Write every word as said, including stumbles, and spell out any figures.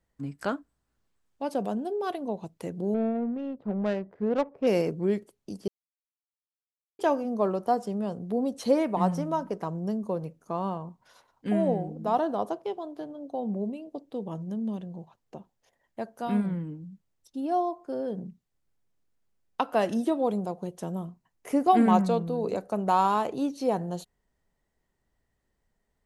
아닐까? 맞아, 맞는 말인 것 같아. 몸이 정말 그렇게 물, 이게 적인 걸로 따지면 몸이 제일 음, 마지막에 남는 거니까, 어, 음, 나를 나답게 만드는 건 몸인 것도 맞는 말인 것 같다. 약간, 음, 기억은 아까 잊어버린다고 했잖아. 그것마저도 음, 약간 나이지 않나 싶